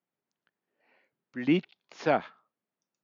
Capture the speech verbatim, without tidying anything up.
Blitzer